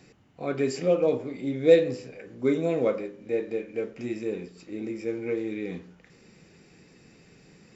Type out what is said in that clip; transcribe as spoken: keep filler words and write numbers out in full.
oh there's a lot of events going on what that that that that place there Alexandra area